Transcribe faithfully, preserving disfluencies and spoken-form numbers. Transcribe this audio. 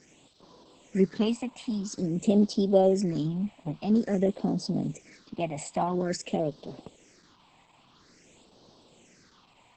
Replace the T's in Tim Tebow's name or any other consonant to get a Star Wars character.